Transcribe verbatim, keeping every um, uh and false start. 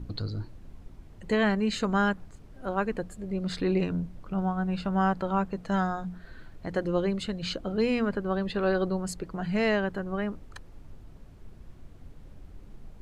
הזה. תראה, אני שומעת רק את הצדדים השליליים. כלומר, אני שומעת רק את, ה, את הדברים שנשארים, את הדברים שלא ירדו מספיק מהר, את הדברים...